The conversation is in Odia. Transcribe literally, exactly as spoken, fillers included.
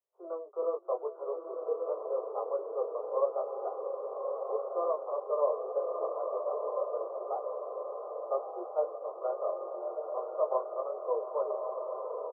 ଚୀନଙ୍କର ସବୁଠାରୁ ଉଲ୍ଲେଖନୀୟ ସାମରିକ ସଫଳତା ଥିଲା ଉତ୍ତର ଭାରତର ଅଧିକାଂଶ ଭାଗ ଦଖଲ କରିଥିବା ଶକ୍ତିଶାଳୀ ସମ୍ରାଟ ହର୍ଷବର୍ଦ୍ଧନଙ୍କ ଉପରେ